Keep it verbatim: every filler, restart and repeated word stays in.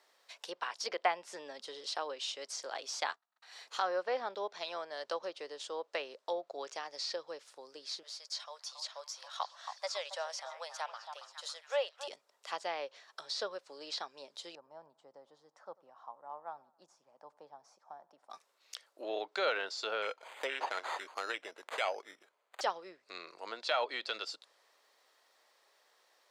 可以把这个单字呢就是稍微学起来一下。好，有非常多朋友呢都会觉得说北欧国家的社会福利是不是超级超级好？那这里就要想问一下马丁，就是瑞典它在呃社会福利上面，就是有没有你觉得就是特别好，然后让你一直以来都非常喜欢的地方？我个人是非常喜欢瑞典的教育。教育，嗯，我们教育真的是